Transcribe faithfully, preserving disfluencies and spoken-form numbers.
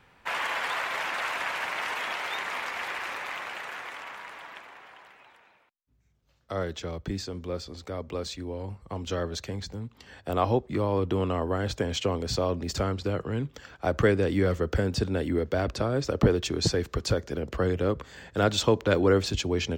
All right, y'all. Peace and blessings. God bless you all. I'm Jarvis Kingston, and I hope you all are doing all right, staying strong and solid in these times that we're in. I pray that you have repented and that you are baptized. I pray that you are safe, protected, and prayed up. And I just hope that whatever situation